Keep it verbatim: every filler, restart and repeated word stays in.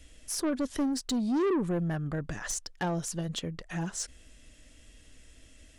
sort of things do you remember best?" Alice ventured to ask.